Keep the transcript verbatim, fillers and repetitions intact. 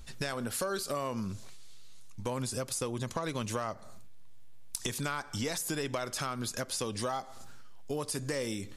Now, in the first um bonus episode, which I'm probably going to drop, if not yesterday by the time this episode dropped, or today,